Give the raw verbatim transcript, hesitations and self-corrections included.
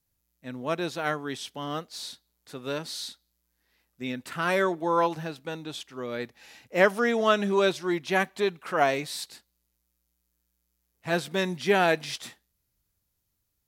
And what is our response to this? The entire world has been destroyed. Everyone who has rejected Christ has been judged